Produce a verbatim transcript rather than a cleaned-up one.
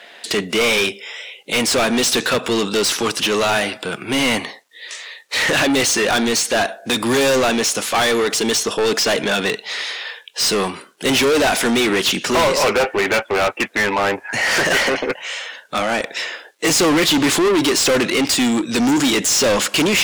today, and so I missed a couple of those fourth of July, but man, I miss it. I miss that, the grill, I miss the fireworks, I miss the whole excitement of it. So enjoy that for me, Richie, please. Oh, oh definitely, definitely. I'll keep you in mind. All right. And so, Richie, before we get started into the movie itself, can you